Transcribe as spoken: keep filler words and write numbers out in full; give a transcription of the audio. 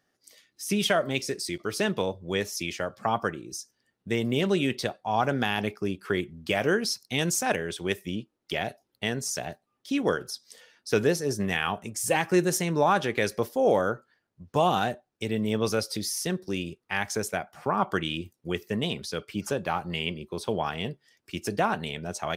C Sharp makes it super simple with C Sharp properties. They enable you to automatically create getters and setters with the get and set keywords. So this is now exactly the same logic as before, but it enables us to simply access that property with the name. So pizza.name equals Hawaiian, pizza.name. That's how I